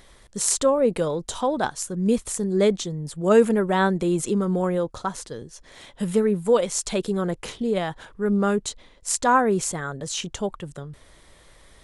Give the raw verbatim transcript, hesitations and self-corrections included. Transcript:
The story girl told us the myths and legends woven around these immemorial clusters, her very voice taking on a clear, remote, starry sound as she talked of them.